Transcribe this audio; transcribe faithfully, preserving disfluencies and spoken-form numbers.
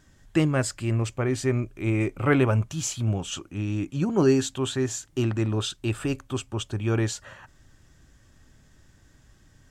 temas que nos parecen eh, relevantísimos, eh, y uno de estos es el de los efectos posteriores